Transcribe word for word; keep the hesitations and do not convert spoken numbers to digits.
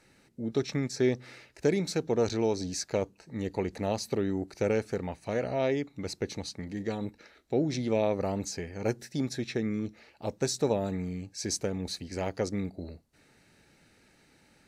Útočníci, kterým se podařilo získat několik nástrojů, které firma FireEye, bezpečnostní gigant, používá v rámci Red Team cvičení a testování systémů svých zákazníků.